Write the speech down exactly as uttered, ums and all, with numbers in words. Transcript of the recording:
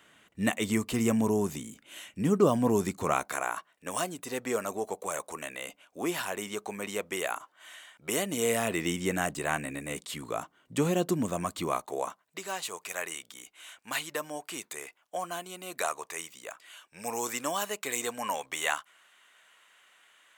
na ĩgĩũkĩria mũrũthi. Nĩ ũndũ wa mũrũthi kũrakara, nĩ wanyitire mbĩya na guoko kwayo kũnene, wĩharĩirie kũmeria mbĩya. Mbĩya nĩ yeyarĩrĩirie na njĩra nene na ĩkiuga, njohera tu mũthamaki wakwa, ndigacokera rĩngĩ, mahinda mokĩte, ona niĩ nĩ ngagũteithia. Mũrũthi nĩ wathekereire mũno mbĩya.